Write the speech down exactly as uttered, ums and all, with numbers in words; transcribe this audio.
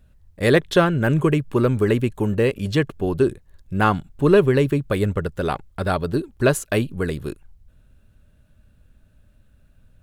Electron நன்கொடைப் புலம் விளைவைக் கொண்ட இஜட் போது நாம் புலவிளைவைப் பயன்படுத்தலாம் அதாவது பிளஸ் ஐ விளைவு.